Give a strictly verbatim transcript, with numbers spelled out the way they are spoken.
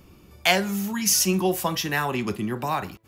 every single functionality within your body.